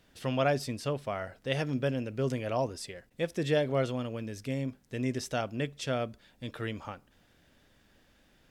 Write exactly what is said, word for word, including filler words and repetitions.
From what I've seen so far, they haven't been in the building at all this year. If the Jaguars want to win this game, they need to stop Nick Chubb and Kareem Hunt.